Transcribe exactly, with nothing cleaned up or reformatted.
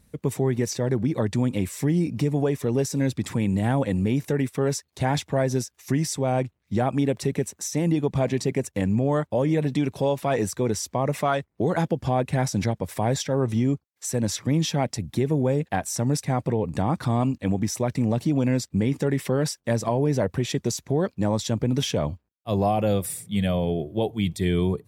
Before we get started, we are doing a free giveaway for listeners between now and May thirty-first. Cash prizes, free swag, yacht meetup tickets, San Diego Padre tickets, and more. All you got to do to qualify is go to Spotify or Apple Podcasts and drop a five-star review. Send a screenshot to giveaway at summers capital dot com, and we'll be selecting lucky winners May thirty-first. As always, I appreciate the support. Now let's jump into the show. A lot of, you know, what we do